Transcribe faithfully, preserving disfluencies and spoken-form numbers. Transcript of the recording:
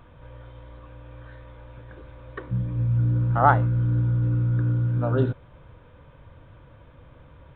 Alright. No reason.